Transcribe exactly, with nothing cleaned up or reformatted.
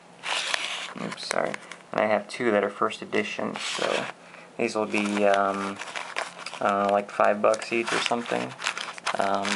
Oops, sorry. And I have two that are first edition, so these will be um, uh, like five bucks each or something. Um,